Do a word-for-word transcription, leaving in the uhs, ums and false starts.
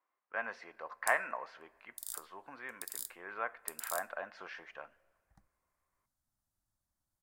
Wenn es jedoch keinen Ausweg gibt, versuchen Sie mit dem Kehlsack den Feind einzuschüchtern.